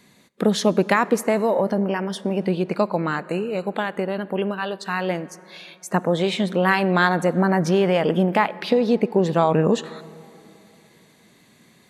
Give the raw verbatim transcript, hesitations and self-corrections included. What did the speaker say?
Προσωπικά πιστεύω, όταν μιλάμε ας πούμε, για το ηγετικό κομμάτι, εγώ παρατηρώ ένα πολύ μεγάλο challenge στα positions line manager, managerial, γενικά πιο ηγετικούς ρόλους.